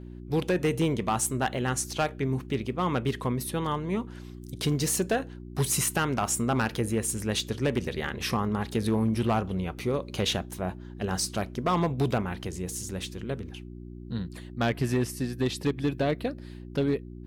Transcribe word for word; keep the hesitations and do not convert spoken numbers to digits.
Burada dediğin gibi aslında Alan Strack bir muhbir gibi ama bir komisyon almıyor. İkincisi de bu sistem de aslında merkeziyetsizleştirilebilir. Yani şu an merkezi oyuncular bunu yapıyor. Keşef ve Alan Strack gibi ama bu da merkeziyetsizleştirilebilir. Hmm. Merkeziyetsizleştirebilir derken tabii